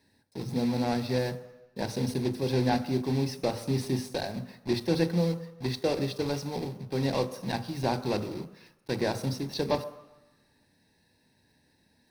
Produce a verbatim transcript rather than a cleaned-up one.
To znamená, že já jsem si vytvořil nějaký jako můj vlastní systém. Když to řeknu, když to, když to vezmu úplně od nějakých základů, tak já jsem si třeba